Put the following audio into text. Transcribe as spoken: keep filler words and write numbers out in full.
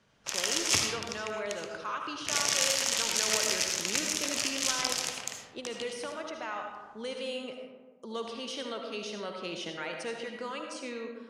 place. You don't know where the coffee shop is. You don't know what your commute's going to be like. You know, there's so much about living location, location, location, right? So if you're going to